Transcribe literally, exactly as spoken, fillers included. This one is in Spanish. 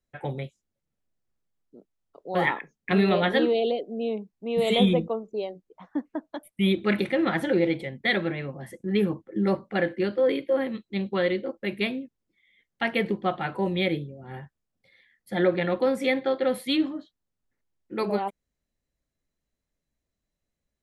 comer. O sea, Wow. a mi mamá Nive- se lo... niveles, ni- niveles de Sí, conciencia. sí, porque es que mi mamá se lo hubiera hecho entero, pero mi papá se- dijo, los partió toditos en, en cuadritos pequeños para que tu papá comiera. Y yo, ah, o sea, lo que no consienta otros hijos, lo Lo